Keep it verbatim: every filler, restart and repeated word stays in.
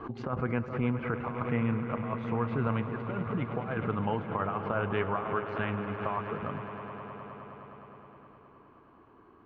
stuff against teams for talking about sources. I mean, it's been pretty quiet for the most part outside of Dave Roberts saying that he talked with them.